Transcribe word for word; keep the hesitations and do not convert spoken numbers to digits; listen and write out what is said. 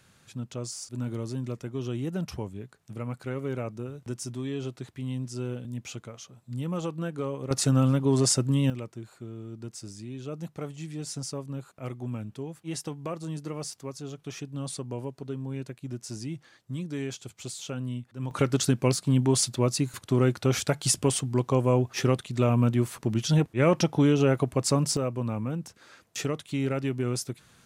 na czas wynagrodzeń, dlatego że jeden człowiek w ramach Krajowej Rady decyduje, że tych pieniędzy nie przekaże. Nie ma żadnego racjonalnego uzasadnienia dla tych decyzji, żadnych prawdziwie sensownych argumentów. Jest to bardzo niezdrowa sytuacja, że ktoś jednoosobowo podejmuje takich decyzji. Nigdy jeszcze w przestrzeni demokratycznej Polski nie było sytuacji, w której ktoś w taki sposób blokował środki dla mediów publicznych. Ja oczekuję, że jako płacący abonament środki Radio Białystok